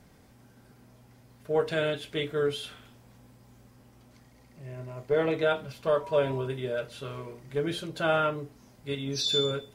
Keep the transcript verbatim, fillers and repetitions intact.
four ten inch speakers, and I've barely gotten to start playing with it yet, so give me some time, get used to it.